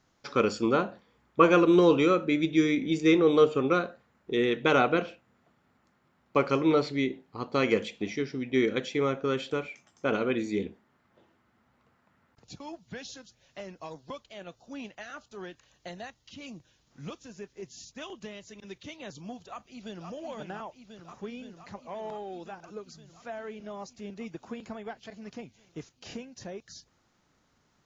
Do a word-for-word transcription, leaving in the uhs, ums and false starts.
arasında. Bakalım ne oluyor. Bir videoyu izleyin, ondan sonra e, beraber bakalım nasıl bir hata gerçekleşiyor. Şu videoyu açayım arkadaşlar. Beraber izleyelim. Two bishops and a rook and a queen after it, and that king looks as if it's still dancing, and the king has moved up even more. Now, even queen, even come, oh, that looks very nasty indeed. The queen coming back, checking the king. If king takes,